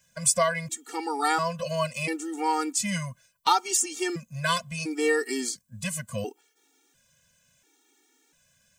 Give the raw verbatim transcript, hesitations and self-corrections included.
I'm starting to come around on Andrew Vaughn too. Obviously, him not being there is difficult.